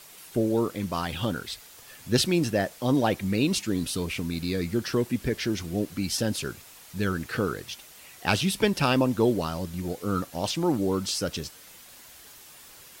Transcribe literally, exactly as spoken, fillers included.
for and by hunters. This means that unlike mainstream social media, your trophy pictures won't be censored. They're encouraged. As you spend time on Go Wild, you will earn awesome rewards such as